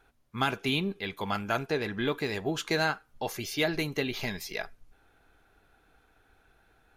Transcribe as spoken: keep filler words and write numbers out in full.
Martin, el comandante del bloque de búsqueda, oficial de inteligencia.